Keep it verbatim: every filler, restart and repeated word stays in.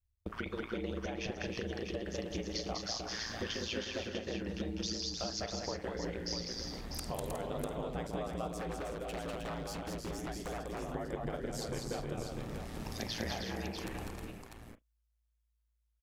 Frequently, adaptation continued to benefit kidney stocks, which is just represented in the second quarter earnings. All right, no, no, no, thanks a lot. Lots of market guidance. Thanks for having me.